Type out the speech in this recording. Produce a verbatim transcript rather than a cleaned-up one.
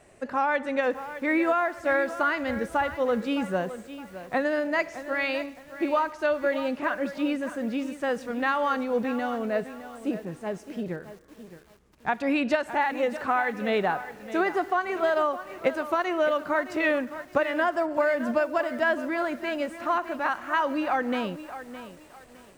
the cards and go, here you are, sir, Simon, disciple of Jesus. And then in the next frame, he walks over and he encounters Jesus, and Jesus says, from now on you will be known as Cephas, as Peter. After he just had his cards made up. So it's a funny little, it's a funny little cartoon, but in other words, but what it does really thing is talk about how we are named.